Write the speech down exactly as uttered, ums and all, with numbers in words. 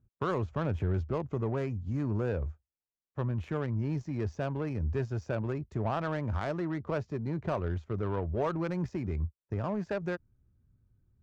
Burroughs Furniture is built for the way you live. From ensuring easy assembly and disassembly to honoring highly requested new colors for their award-winning seating, they always have their